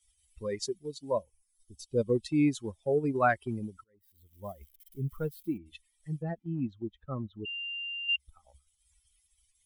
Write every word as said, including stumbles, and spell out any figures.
place it was low. Its devotees were wholly lacking in the graces of life, in prestige, and that ease which comes with power.